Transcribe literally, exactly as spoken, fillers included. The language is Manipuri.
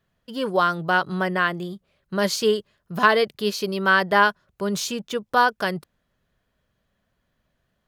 ꯈ꯭ꯋꯥꯏꯗꯒꯤ ꯋꯥꯡꯕ ꯃꯅꯥꯅꯤ, ꯃꯁꯤ ꯚꯥꯔꯠꯀꯤ ꯁꯤꯅꯦꯃꯥꯗ ꯄꯨꯟꯁꯤ ꯆꯨꯞꯄ ꯀꯟꯇꯤꯅ꯭ꯌꯨ